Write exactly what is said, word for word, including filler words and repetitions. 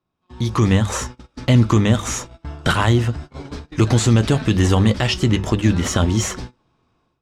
E-commerce, M-commerce, Drive, le consommateur peut désormais acheter des produits ou des services